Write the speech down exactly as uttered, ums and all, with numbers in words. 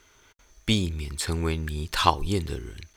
避免成为你讨厌的人。